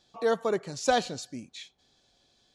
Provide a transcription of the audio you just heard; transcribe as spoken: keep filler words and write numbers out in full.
there for the concession speech.